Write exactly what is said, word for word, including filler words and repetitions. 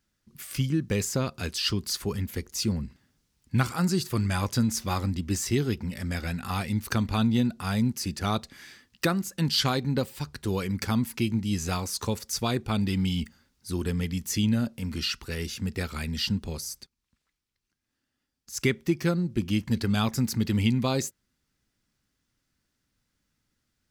Viel besser als Schutz vor Infektion. Nach Ansicht von Mertens waren die bisherigen mRNA-Impfkampagnen ein, Zitat, ganz entscheidender Faktor im Kampf gegen die SARS-CoV zwei Pandemie, so der Mediziner im Gespräch mit der Rheinischen Post. Skeptikern begegnete Mertens mit dem Hinweis,